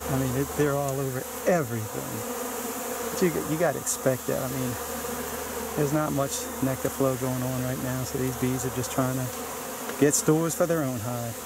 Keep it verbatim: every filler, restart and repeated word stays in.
I mean, it, they're all over everything. But you, you got to expect that. I mean, there's not much nectar flow going on right now, so these bees are just trying to get stores for their own hive.